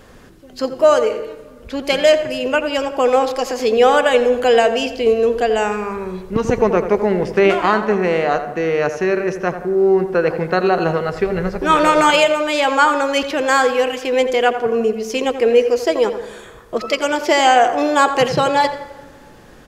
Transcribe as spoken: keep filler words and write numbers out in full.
su código, su teléfono. Sin embargo, yo no conozco a esa señora y nunca la he visto y nunca la... ¿No se contactó con usted no. antes de, de hacer esta junta, de juntar la, las donaciones? ¿No, se no, no, no, ella no me ha llamado, no me ha dicho nada. Yo recién me enteré por mi vecino que me dijo, señor, ¿usted conoce a una persona